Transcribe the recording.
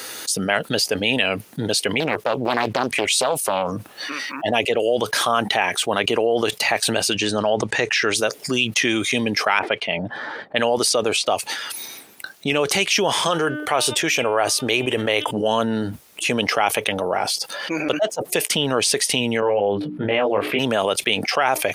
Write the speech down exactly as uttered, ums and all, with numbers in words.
it's a misdemeanor, misdemeanor. But when I dump your cell phone mm-hmm. and I get all the contacts, when I get all the text messages and all the pictures that lead to human trafficking and all this other stuff, you know, it takes you a hundred prostitution arrests maybe to make one human trafficking arrest. Mm-hmm. But that's a fifteen or sixteen year old male or female that's being trafficked.